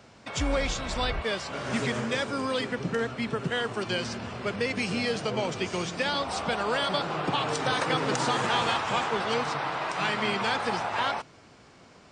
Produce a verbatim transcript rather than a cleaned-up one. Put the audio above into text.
Situations like this, you can never really be prepared for this, but maybe he is the most. He goes down, spinorama, pops back up, and somehow that puck was loose. I mean, that is absolutely